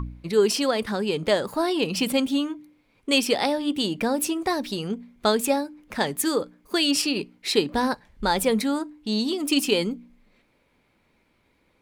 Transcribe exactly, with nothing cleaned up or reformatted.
入世外桃源的花园式餐厅，内设 L E D 高清大屏，包厢、卡座、会议室、水吧、麻将桌一应俱全。